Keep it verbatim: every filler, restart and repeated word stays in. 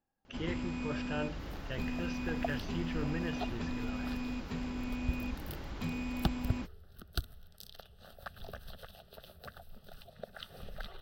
Kirchenvorstand der Crystal Cathedral Ministries geleitet.